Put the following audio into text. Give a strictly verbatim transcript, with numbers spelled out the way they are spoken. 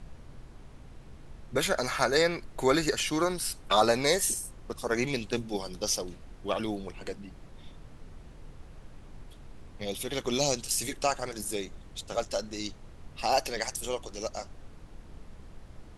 باشا انا حاليا كواليتي اشورنس على ناس متخرجين من طب وهندسه و- وعلوم والحاجات دي. يعني الفكره كلها انت السي في بتاعك عامل ازاي، اشتغلت قد ايه، حققت نجاحات في شغلك ولا لا.